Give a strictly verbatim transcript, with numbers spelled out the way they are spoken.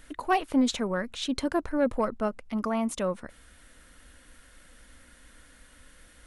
Had quite finished her work, she took up her report book and glanced over.